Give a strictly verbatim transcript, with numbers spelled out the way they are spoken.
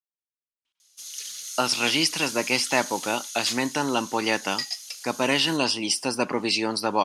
Els registres d'aquesta època esmenten l'ampolleta, que apareix en les llistes de provisions de bord.